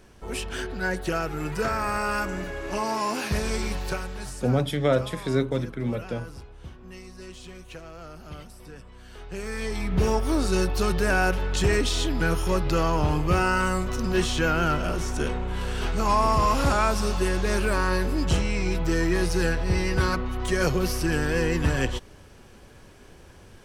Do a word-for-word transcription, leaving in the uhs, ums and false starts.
Pour moi, tu vas, tu faisais quoi depuis le matin? ای بغض تو در چشم خداوند نشسته آه از دل رنجیده زینب که حسینش